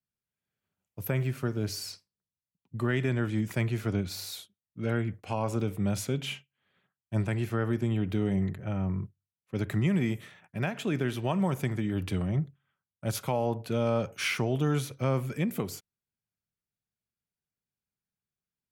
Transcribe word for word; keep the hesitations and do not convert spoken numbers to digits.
Well, thank you for this great interview. Thank you for this very positive message. And thank you for everything you're doing um, for the community. And actually, there's one more thing that you're doing. It's called uh, Shoulders of Infosec.